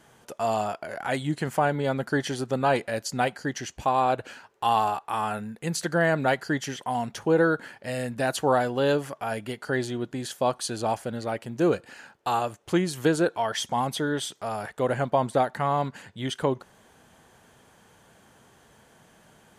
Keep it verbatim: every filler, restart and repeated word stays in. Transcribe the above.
Uh, I, you can find me on the Creatures of the Night. It's Night Creatures Pod uh, on Instagram, Night Creatures on Twitter, and that's where I live. I get crazy with these fucks as often as I can do it. Uh, please visit our sponsors. Uh, go to hemp bombs dot com, use code